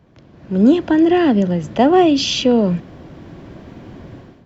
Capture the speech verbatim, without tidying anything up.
мне понравилось давай еще